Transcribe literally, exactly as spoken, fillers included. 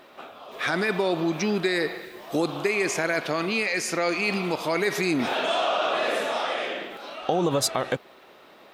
همه با وجود غده سرطانی اسرائیل مخالفیم. All of us are